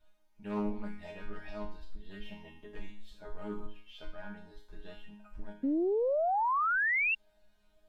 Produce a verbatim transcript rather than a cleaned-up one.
No woman had ever held this position, and debates arose surrounding this position of women.